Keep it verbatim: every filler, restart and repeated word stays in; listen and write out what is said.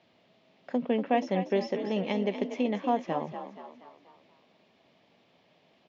Conquering Crescent, Brussels Link and the Patina Hotel.